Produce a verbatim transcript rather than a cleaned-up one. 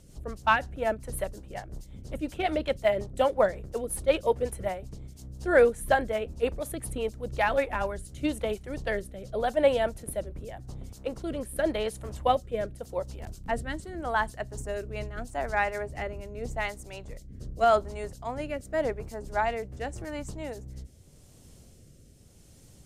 from five p m to seven p m If you can't make it then, don't worry. It will stay open today through Sunday, April sixteenth, with gallery hours Tuesday through Thursday, eleven a m to seven p m, including Sundays from twelve p m to four p m As mentioned in the last episode, we announced that Rider was adding a new science major. Well, the news only gets better because Rider just released news